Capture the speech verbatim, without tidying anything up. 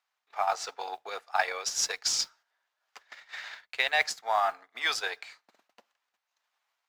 possible with i O S six. Okay, next one, music.